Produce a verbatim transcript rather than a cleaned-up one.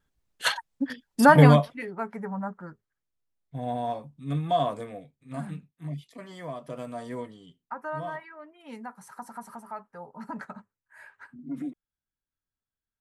何を着それはるわけでもなく。ああ、なまあ、でも、なうん。んま、人には当たらないように当たらなはいように、なんかサカサカサカサカって、おなんか